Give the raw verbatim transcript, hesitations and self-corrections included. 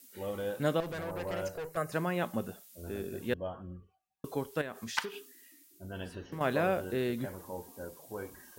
Nadal ben orada tenis kortta antrenman yapmadı. Ee, ya kortta yapmıştır. Hala e,